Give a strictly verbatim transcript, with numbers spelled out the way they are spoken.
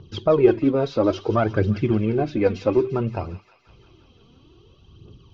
pal·liatives a les comarques gironines i en salut mental.